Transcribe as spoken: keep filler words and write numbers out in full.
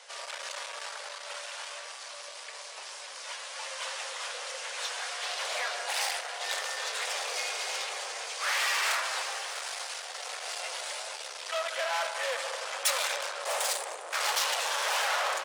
Gotta get out of here!